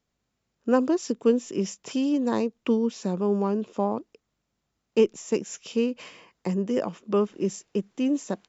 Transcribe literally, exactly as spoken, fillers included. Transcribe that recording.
Number Sequence is T nine two seven one four eight six K and date of birth is eighteen September